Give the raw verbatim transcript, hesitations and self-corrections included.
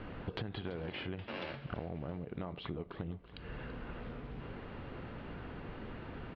Attend to that actually. I won't mind. No, I'm still clean.